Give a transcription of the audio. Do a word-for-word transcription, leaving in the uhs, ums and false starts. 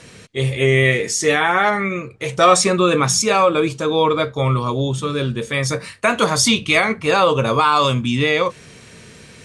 Eh, eh, se han estado haciendo demasiado la vista gorda con los abusos del defensa. Tanto es así que han quedado grabados en video